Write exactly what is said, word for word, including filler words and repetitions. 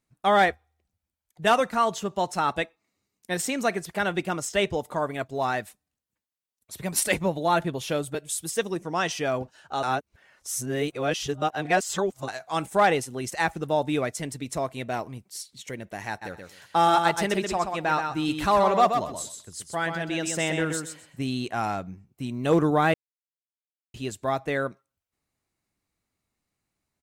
All right. Another college football topic, and it seems like it's kind of become a staple of Carving Up Live. It's become a staple of a lot of people's shows, but specifically for my show, uh, I guess on Fridays at least, after the Vol View, I tend to be talking about, let me straighten up the hat there. Uh, I, tend I tend to be, to be talking, talking about the Colorado, Colorado Buffaloes, because it's primetime Deion Sanders, Sanders, the, um, the notoriety he has brought there.